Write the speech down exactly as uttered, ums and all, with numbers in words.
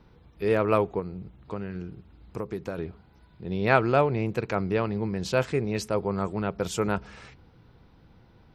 he hablado con, con el propietario. Ni he hablado, ni he intercambiado ningún mensaje, ni he estado con alguna persona